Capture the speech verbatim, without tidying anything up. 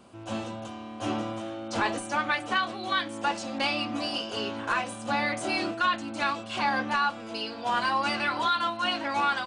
Tried to starve myself once, but you made me eat. I swear to God you don't care about me. Wanna wither, wanna wither, wanna